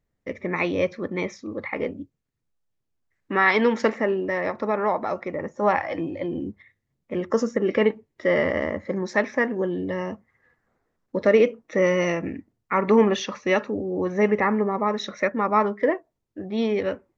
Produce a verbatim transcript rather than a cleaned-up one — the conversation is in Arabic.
الاجتماعيات والناس والحاجات دي، مع انه مسلسل يعتبر رعب او كده، بس هو ال ال القصص اللي كانت آه، في المسلسل وال وطريقة آه، عرضهم للشخصيات وازاي بيتعاملوا مع بعض الشخصيات مع بعض وكده، دي